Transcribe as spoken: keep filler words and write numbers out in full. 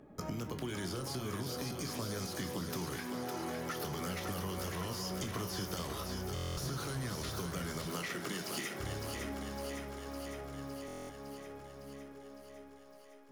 на популяризацию русской и славянской культуры, чтобы наш народ рос и процветал, сохранял, что дали нам наши предки.